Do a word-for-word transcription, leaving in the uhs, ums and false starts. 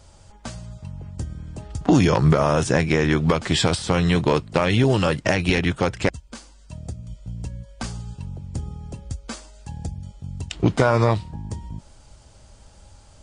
Bújjon be az egérjükbe, kisasszony, nyugodtan, jó nagy egérjükat kell. Utána